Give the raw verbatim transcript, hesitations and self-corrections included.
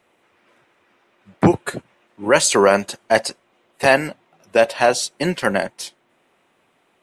Book restaurant at ten that has internet